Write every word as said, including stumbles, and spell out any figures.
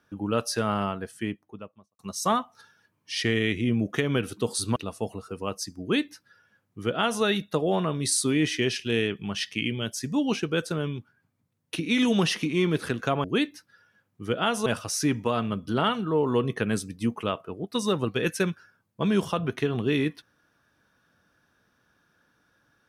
רגולציה לפי פקודת מס הכנסה, שהיא מוקמת ותוך זמן להפוך לחברה ציבורית, ואז היתרון המיסויי שיש למשקיעים מהציבור, הוא שבעצם הם כאילו משקיעים את חלקם הציבורית, ואז היחסי בנדלן, לא, לא ניכנס בדיוק לפירוט הזה, אבל בעצם מה מיוחד בקרן ריט,